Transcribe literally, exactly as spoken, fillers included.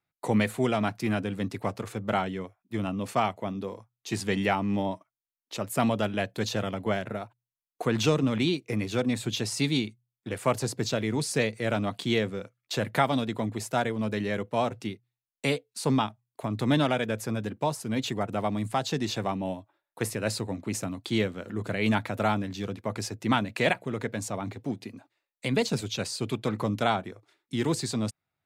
come fu la mattina del ventiquattro febbraio di un anno fa, quando ci svegliammo, ci alzammo dal letto e c'era la guerra. Quel giorno lì e nei giorni successivi le forze speciali russe erano a Kiev, cercavano di conquistare uno degli aeroporti e, insomma, quantomeno alla redazione del Post noi ci guardavamo in faccia e dicevamo: questi adesso conquistano Kiev, l'Ucraina cadrà nel giro di poche settimane, che era quello che pensava anche Putin. E invece è successo tutto il contrario. I russi sono